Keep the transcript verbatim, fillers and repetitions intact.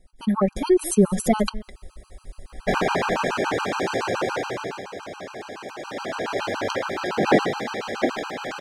and Hortensio said,